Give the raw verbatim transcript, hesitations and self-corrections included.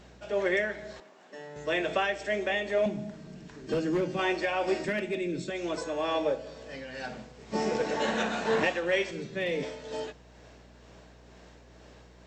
Over here, playing the five-string banjo, does a real fine job. We try to get him to sing once in a while, but ain't gonna happen. Had to raise his pay.